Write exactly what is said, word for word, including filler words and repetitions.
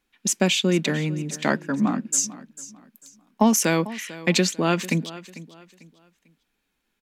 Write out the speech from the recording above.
especially during these darker months. Also, I just love thinking